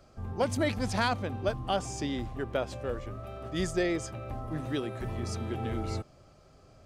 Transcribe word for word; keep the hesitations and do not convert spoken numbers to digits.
Let's make this happen. Let us see your best version. These days, we really could use some good news.